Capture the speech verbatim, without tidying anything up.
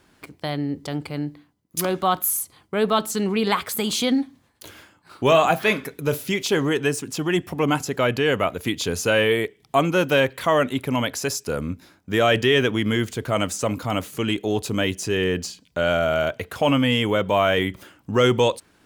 then, Duncan? Robots, robots and relaxation? Well, I think the future, there's, it's a really problematic idea about the future. So under the current economic system, the idea that we move to kind of some kind of fully automated uh, economy whereby robots